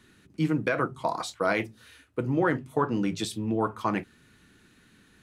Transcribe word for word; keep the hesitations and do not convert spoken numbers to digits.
even better cost, right? But more importantly, just more connectivity.